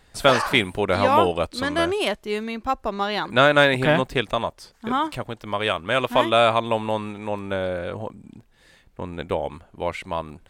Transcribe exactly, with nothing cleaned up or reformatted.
Svensk film på det här ja, året. Som men den heter ju Min pappa Marianne. Nej, nej, okay. Något helt annat. Uh-huh. Kanske inte Marianne, men i alla fall nej. Det handlar om någon, någon, någon dam vars man